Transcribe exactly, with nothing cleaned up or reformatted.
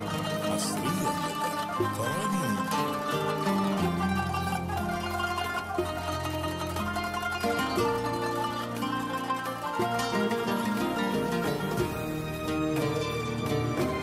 حصريا تراني